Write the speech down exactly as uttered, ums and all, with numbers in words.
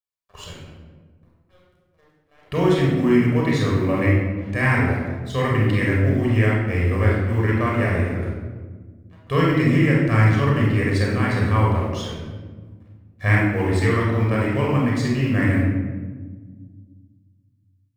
Toisin kuin kotiseudullani, täällä sormenkielen puhujia ei ole juurikaan jäljellä. Toimitin hiljattain sormenkielisen naisen hautauksen. Hän oli seurakuntani kolmanneksi viimeinen